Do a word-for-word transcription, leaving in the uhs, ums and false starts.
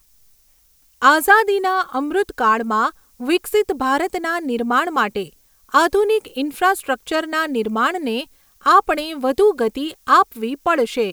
આઝાદીના અમૃતકાળમાં વિકસિત ભારતના નિર્માણ માટે આધુનિક ઇન્ફ્રાસ્ટ્રક્ચરના નિર્માણને આપણે વધુ ગતિ આપવી પડશે.